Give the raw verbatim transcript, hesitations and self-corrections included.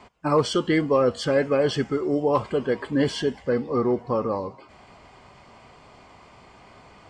Außerdem war er zeitweise Beobachter der Knesset beim Europarat.